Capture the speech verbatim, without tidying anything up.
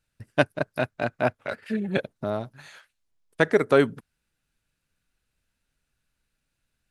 آه. فاكر طيب.